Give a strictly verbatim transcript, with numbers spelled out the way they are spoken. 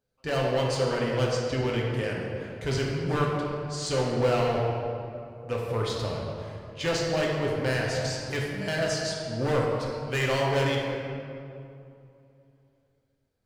Down once already, let's do it again, because it worked so well the first time. Just like with masks, if masks worked, they'd already